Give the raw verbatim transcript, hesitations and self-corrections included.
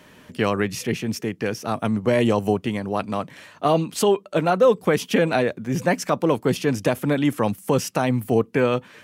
your registration status, um, where you're voting and whatnot. Um, so another question, I, this next couple of questions, definitely from first-time voter